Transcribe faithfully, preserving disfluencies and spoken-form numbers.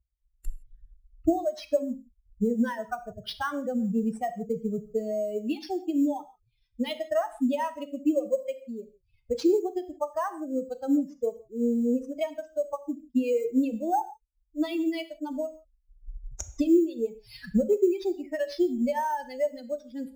полочкам, не знаю, как это, к штангам, где висят вот эти вот э, вешалки, но на этот раз я прикупила вот такие. Почему вот эту показываю? Потому что, несмотря на то, что покупки не было на именно этот набор, тем не менее, вот эти вешалки хороши для, наверное, больше женского